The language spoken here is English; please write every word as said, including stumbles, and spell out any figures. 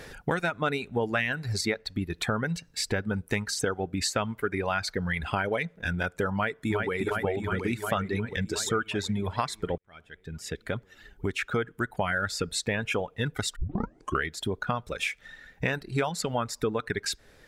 Where that money will land has yet to be determined. Stedman thinks there will be some for the Alaska Marine Highway and that there might be a way to fold relief funding into Search's new hospital project in Sitka, which could require substantial infrastructure upgrades to accomplish. And he also wants to look at exp-